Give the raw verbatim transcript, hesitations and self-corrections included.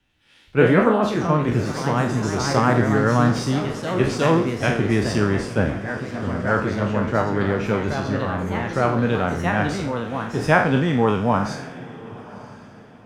But have you ever lost your phone because it slides into the side of your airline seat? If so, that could be a serious thing. From America's number one travel radio show, this is your Travel Minute. I'm Max. It's happened to me more than once.